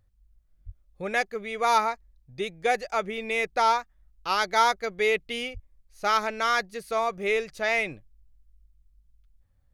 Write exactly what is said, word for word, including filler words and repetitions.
हुनक विवाह दिग्गज अभिनेता आगाक बेटी शाहनाजसँ भेल छनि।